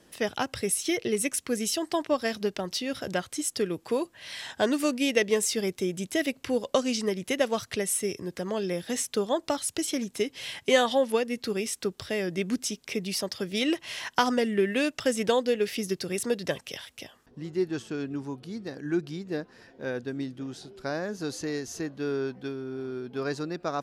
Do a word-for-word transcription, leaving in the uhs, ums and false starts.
Faire apprécier les expositions temporaires de peinture d'artistes locaux. Un nouveau guide a bien sûr été édité avec pour originalité d'avoir classé notamment les restaurants par spécialité et un renvoi des touristes auprès des boutiques du centre-ville. Armel Leleu, président de l'Office de tourisme de Dunkerque. L'idée de ce nouveau guide, le guide euh, deux mille douze treize, c'est, c'est de, de, de raisonner par rapport